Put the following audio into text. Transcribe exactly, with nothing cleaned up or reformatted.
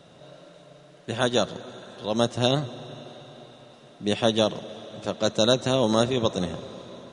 بحجر، رمتها بحجر فقتلتها وما في بطنها.